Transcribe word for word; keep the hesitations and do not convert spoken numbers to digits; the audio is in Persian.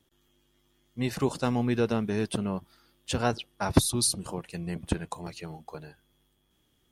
میفروختم و میدادم بهتون و چقدر افسوس میخورد که نمیتونه کمکمون کنه.